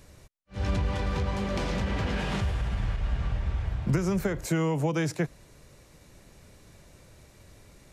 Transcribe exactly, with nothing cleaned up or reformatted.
Дезінфекцію в одеських